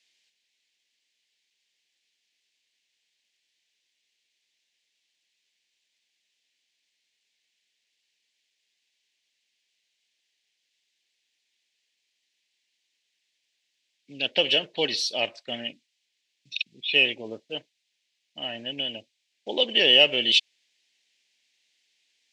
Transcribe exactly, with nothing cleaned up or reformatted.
Ya, tabii canım, polis artık, hani, şehir kolası. Aynen öyle. Olabiliyor ya böyle iş.